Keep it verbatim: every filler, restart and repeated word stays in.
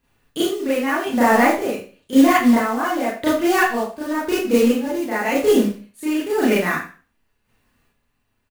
ᱤᱧ ᱵᱮᱱᱟᱣᱤᱡ ᱫᱟᱨᱟᱭᱛᱮ ᱤᱧᱟᱹᱜ ᱱᱟᱣᱟ ᱞᱮᱯᱴᱚᱯ ᱨᱮᱭᱟᱜ ᱚᱠᱛᱚ ᱱᱟᱹᱯᱤᱛ ᱰᱮᱞᱤᱵᱷᱟᱨᱤ ᱫᱟᱨᱟᱭᱛᱤᱧ ᱥᱤᱞᱜᱟᱹᱣ ᱞᱮᱱᱟ ᱾